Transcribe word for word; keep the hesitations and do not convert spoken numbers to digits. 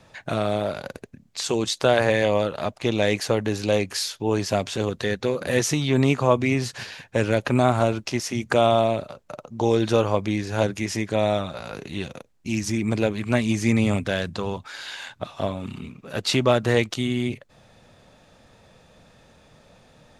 अ, सोचता है, और आपके लाइक्स और डिसलाइक्स वो हिसाब से होते हैं। तो ऐसी यूनिक हॉबीज रखना हर किसी का गोल्स और हॉबीज हर किसी का इजी, मतलब इतना इजी नहीं होता है। तो अम, अच्छी बात है कि